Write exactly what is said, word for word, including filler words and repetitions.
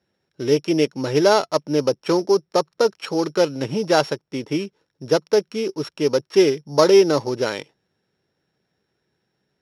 लेकिन एक महिला अपने बच्चों को तब तक छोड़कर नहीं जा सकती थी जब तक कि उसके बच्चे बड़े न हो जाएं।